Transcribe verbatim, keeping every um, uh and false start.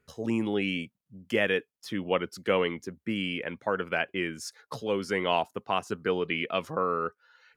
cleanly get it to what it's going to be, and part of that is closing off the possibility of her